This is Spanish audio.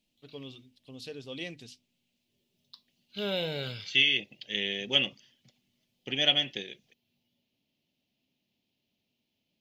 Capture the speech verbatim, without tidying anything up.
con los, con los seres dolientes. Sí, eh, bueno, primeramente,